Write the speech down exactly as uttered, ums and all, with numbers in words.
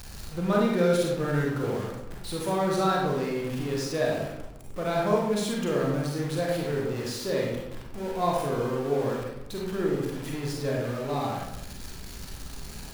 The money goes to Bernard Gore. So far as I believe, he is dead. But I hope Mister Durham, as the executor of the estate, will offer a reward to prove if he is dead or alive.